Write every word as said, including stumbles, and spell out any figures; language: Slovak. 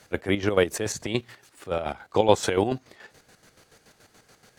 krížovej cesty v Koloseu,